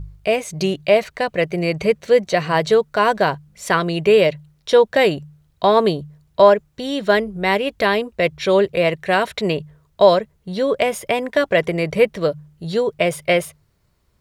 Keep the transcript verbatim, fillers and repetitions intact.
S D F का प्रतिनिधित्व जहाजों कागा, सामीडेयर, चोकई, औमी और P one maritime petrol aircraft ने और यू एस एन का प्रतिनिधित्व यू एस एस